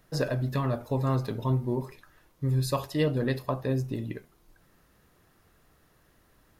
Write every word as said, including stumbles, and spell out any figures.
habitant la province de Brandebourg veut sortir de l'étroitesse des lieux.